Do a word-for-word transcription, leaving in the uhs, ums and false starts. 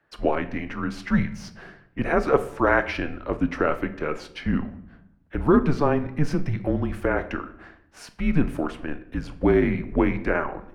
That's why dangerous streets. It has a fraction of the traffic deaths too. And road design isn't the only factor. Speed enforcement is way, way down